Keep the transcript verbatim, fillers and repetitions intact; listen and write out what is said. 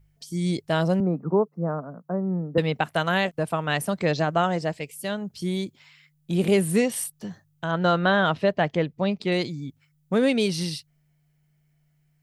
Puis dans un de mes groupes, il y a un, un de mes partenaires de formation que j'adore et j'affectionne, puis il résiste en nommant en fait à quel point que il... Oui, oui, mais je...